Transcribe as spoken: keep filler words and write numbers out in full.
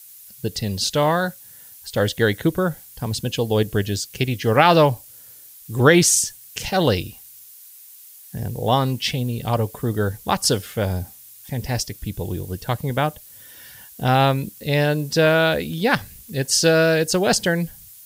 The Tin Star stars Gary Cooper, Thomas Mitchell, Lloyd Bridges, Katie Jurado, Grace Kelly, and Lon Chaney, Otto Kruger. Lots of uh, fantastic people we will be talking about. Um, and uh, yeah, it's uh, it's a Western.